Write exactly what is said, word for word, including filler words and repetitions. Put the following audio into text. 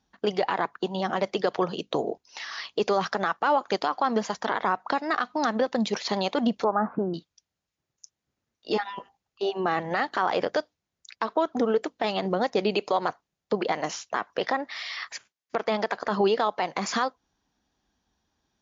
Liga Arab ini yang ada tiga puluh itu. Itulah kenapa waktu itu aku ambil sastra Arab, karena aku ngambil penjurusannya itu diplomasi. Yang dimana kala itu tuh aku dulu tuh pengen banget jadi diplomat, to be honest. Tapi kan seperti yang kita ketahui kalau P N S H